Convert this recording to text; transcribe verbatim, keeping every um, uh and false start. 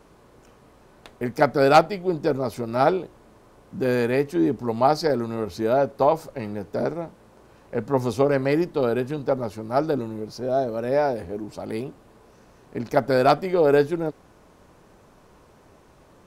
El catedrático internacional de Derecho y Diplomacia de la Universidad de Tufts en Inglaterra, el profesor emérito de Derecho Internacional de la Universidad Hebrea de Jerusalén, el catedrático de Derecho